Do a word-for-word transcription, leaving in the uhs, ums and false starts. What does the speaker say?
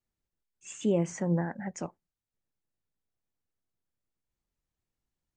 写生啊那种。